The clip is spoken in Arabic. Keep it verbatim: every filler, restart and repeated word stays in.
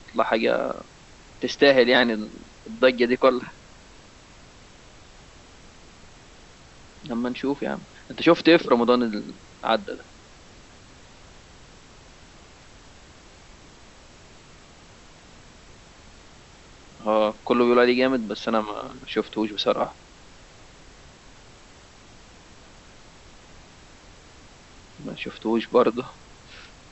تطلع حاجة تستاهل يعني الضجة دي كلها. لما نشوف يا عم. انت شفت ايه في رمضان اللي عدى ده؟ اه كله بيقول عليه جامد بس انا ما شفتهوش بصراحة. ما شفتهوش برضه.